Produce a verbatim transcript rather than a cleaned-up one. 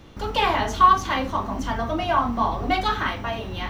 ก็แกชอบใช้ของของฉันแล้วก็ไม่ยอมบอกแล้วแม่ก็หายไปอย่างเงี้ย